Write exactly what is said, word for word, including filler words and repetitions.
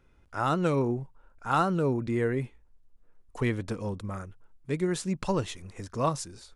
I know, I know, dearie, quavered the old man, vigorously polishing his glasses.